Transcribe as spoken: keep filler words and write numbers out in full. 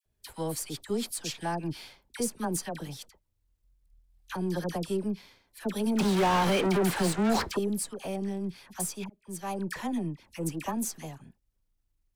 darauf sich durchzuschlagen, bis man zerbricht. Andere dagegen verbringen die Jahre in dem Versuch, dem zu ähneln, was sie hätten sein können, wenn sie ganz wären.